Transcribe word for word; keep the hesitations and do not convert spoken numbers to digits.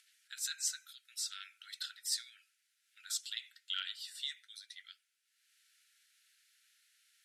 Ersetze Gruppenzwang durch Tradition und es klingt gleich viel positiver.